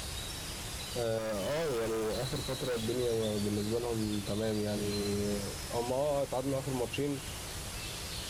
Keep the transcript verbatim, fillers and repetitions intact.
اه آه، يعني اخر فترة الدنيا بالنسبة لهم تمام يعني. هم اه اتعادلوا اخر ماتشين